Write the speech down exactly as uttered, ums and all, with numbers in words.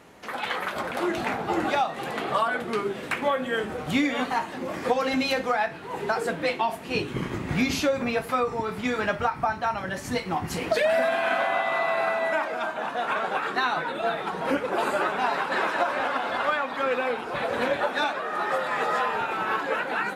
Yo. I'm good. Go on, you. You calling me a grab? That's a bit off key. You showed me a photo of you in a black bandana and a Slipknot tee. Now, now. I'm going home.